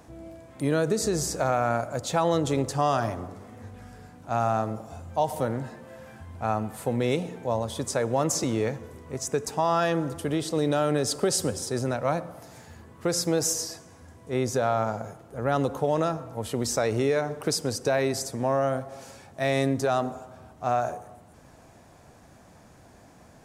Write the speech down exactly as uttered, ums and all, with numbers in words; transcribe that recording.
You know, this is uh, a challenging time, um, often um, for me, well, I should say once a year. It's the time traditionally known as Christmas, isn't that right? Christmas is uh, around the corner, or should we say here, Christmas Day is tomorrow, and um, uh,